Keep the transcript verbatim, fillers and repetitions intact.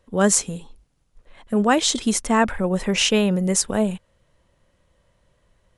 Was he? And why should he stab her with her shame in this way?